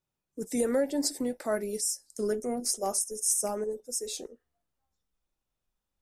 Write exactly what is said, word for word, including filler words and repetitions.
With the emergence of new parties, the Liberals lost its dominant position.